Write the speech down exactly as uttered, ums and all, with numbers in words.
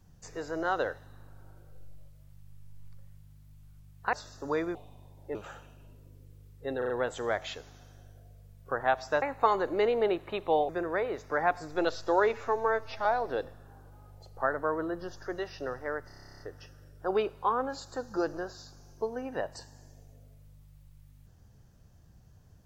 This is another. That's the way we live in the resurrection. Perhaps that I found that many, many people have been raised. Perhaps it's been a story from our childhood. It's part of our religious tradition or heritage. And we, honest to goodness, believe it.